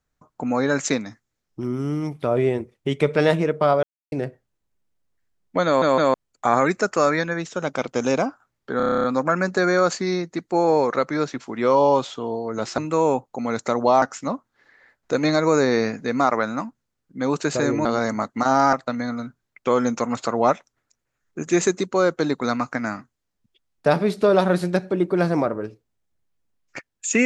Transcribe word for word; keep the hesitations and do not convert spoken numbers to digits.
como ir al cine. Mm, está bien. ¿Y qué planeas ir para ver cine? Bueno, bueno, ahorita todavía no he visto la cartelera, pero normalmente veo así tipo Rápidos y Furiosos, lanzando como el Star Wars, ¿no? También algo de, de Marvel, ¿no? Me gusta Está ese mundo bien. de McMar, también todo el entorno Star Wars. Es de ese tipo de películas más que nada. ¿Te has visto las recientes películas de Marvel? Sí,